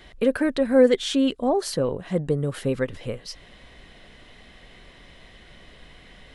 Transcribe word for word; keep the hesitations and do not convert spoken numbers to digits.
it occurred to her that she also had been no favorite of his.